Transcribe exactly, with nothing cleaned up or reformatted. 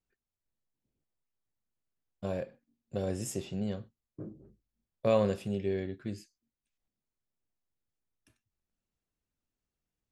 Ouais. Bah vas-y, c'est fini, hein. Ouais, on a fini le, le quiz.